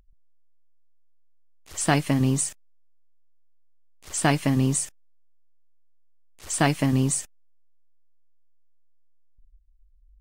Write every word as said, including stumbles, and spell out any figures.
Siphonies. Siphonies. Siphonies.